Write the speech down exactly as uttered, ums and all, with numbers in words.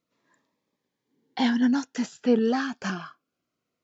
È una notte stellata!